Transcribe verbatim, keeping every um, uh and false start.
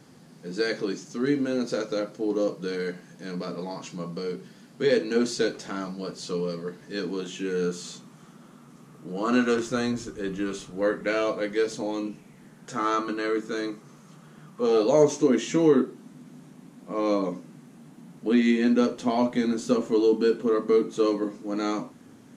Exactly three minutes after I pulled up there and about to launch my boat, we had no set time whatsoever. It was just one of those things. It just worked out, I guess, on time and everything. But long story short, uh, we ended up talking and stuff for a little bit, put our boats over, went out.